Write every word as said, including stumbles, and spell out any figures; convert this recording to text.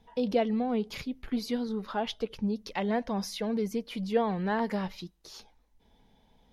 Également écrit plusieurs ouvrages techniques à l'intention des étudiants en art graphique.